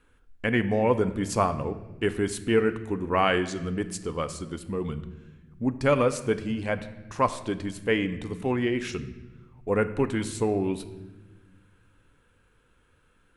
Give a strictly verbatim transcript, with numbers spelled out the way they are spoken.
Any more than Pisano, if his spirit could rise in the midst of us at this moment, would tell us that he had trusted his fame to the foliation, or had put his soul's